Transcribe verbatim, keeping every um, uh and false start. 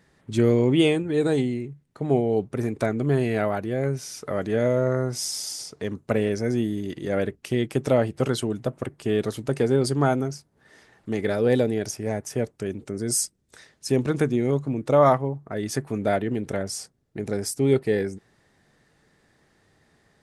Yo bien, bien ahí como presentándome a varias, a varias empresas y, y a ver qué, qué trabajito resulta, porque resulta que hace dos semanas me gradué de la universidad, ¿cierto? Entonces siempre he tenido como un trabajo ahí secundario mientras, mientras estudio, que es